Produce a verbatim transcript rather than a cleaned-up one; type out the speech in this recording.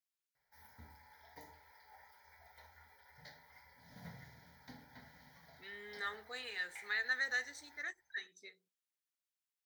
Hum, não conheço, mas na verdade achei interessante.